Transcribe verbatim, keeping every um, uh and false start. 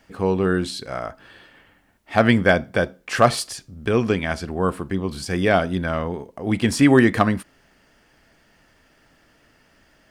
stakeholders, uh, having that that trust building, as it were, for people to say, yeah, you know, we can see where you're coming from.